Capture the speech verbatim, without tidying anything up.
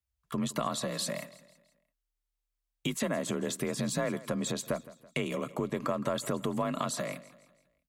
tarttumista aseeseen. Itsenäisyydestä ja sen säilyttämisestä ei ole kuitenkaan taisteltu vain asein.